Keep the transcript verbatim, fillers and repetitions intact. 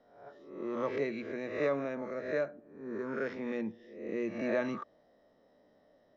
lo que diferencia a una democracia de un régimen eh, tiránico.